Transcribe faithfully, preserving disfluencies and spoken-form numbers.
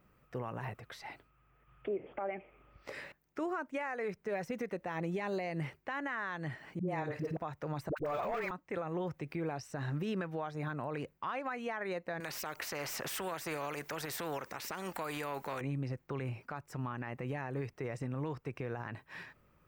tulla lähetykseen. Kiitos paljon. Tuhat jäälyhtyä sytytetään jälleen tänään jäälyhtytapahtumassa Mattilan Luhtikylässä. Viime vuosihan oli aivan järjetön success. Suosio oli tosi suurta. Sankoin joukoin ihmiset tuli katsomaan näitä jäälyhtyjä sinne Luhtikylään.